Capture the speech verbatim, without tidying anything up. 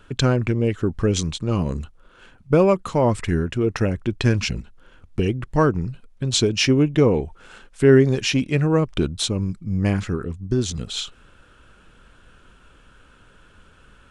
Time to make her presence known. Bella coughed here to attract attention, begged pardon, and said she would go, fearing that she interrupted some matter of business.